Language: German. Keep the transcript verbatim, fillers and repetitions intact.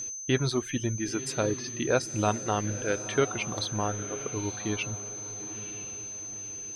Ebenso fiel in diese Zeit die ersten Landnahmen der türkischen Osmanen auf europäischen.